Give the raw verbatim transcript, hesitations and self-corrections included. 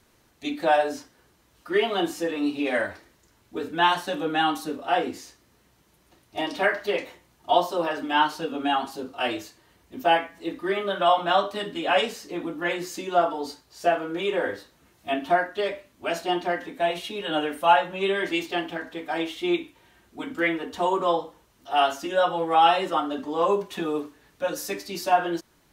because Greenland's sitting here with massive amounts of ice. Antarctic also has massive amounts of ice. In fact, if Greenland all melted the ice, it would raise sea levels seven meters. Antarctic, West Antarctic ice sheet, another five meters. East Antarctic ice sheet would bring the total uh, sea level rise on the globe to about sixty-seven